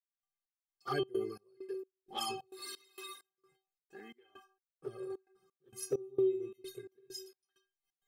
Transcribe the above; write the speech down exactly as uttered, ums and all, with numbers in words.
I really like it. Wow. There you go. Uh, it's definitely an interesting taste.